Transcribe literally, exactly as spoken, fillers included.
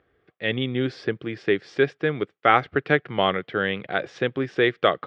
any new SimpliSafe system with Fast Protect monitoring at simply safe dot